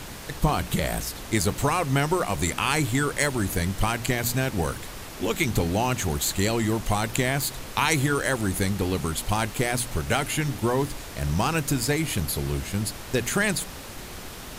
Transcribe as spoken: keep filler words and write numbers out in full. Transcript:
Podcast is a proud member of the I Hear Everything Podcast Network. Looking to launch or scale your podcast? I Hear Everything delivers podcast production, growth, and monetization solutions that transform